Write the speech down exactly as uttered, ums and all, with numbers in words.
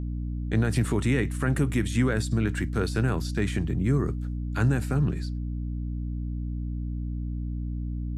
In nineteen forty-eight, Franco gives U S military personnel stationed in Europe and their families